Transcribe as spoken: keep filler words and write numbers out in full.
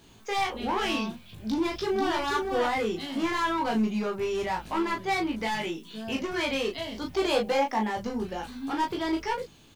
te woi ginya kimura wakwa ri ni ararugamirio wira ona teni ndari ithuiri tutire mbere kana thutha ona tigani